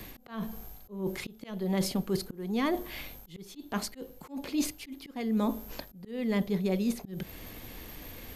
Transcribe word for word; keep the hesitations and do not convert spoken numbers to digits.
pas aux critères de nation postcoloniale, je cite, parce que complice culturellement de l'impérialisme.